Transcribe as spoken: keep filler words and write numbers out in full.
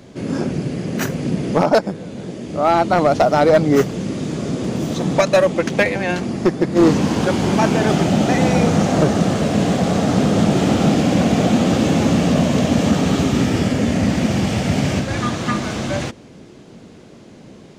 Wah, tambah sak tarian nggih. Sempat taruh betek ya. Sempat taruh betek.